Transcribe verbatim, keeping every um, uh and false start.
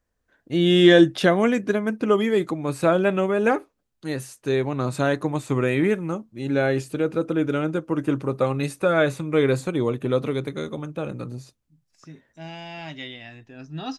Y el chabón literalmente lo vive y como sabe la novela, este, bueno, sabe cómo sobrevivir, ¿no? Y la historia trata literalmente porque el protagonista es un regresor, igual que el otro que te acabo de comentar, entonces. Sí, ah, ya, ya, ya. No,